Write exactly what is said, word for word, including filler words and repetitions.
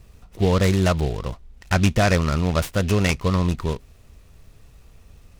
Cuore il lavoro. Abitare una nuova stagione economico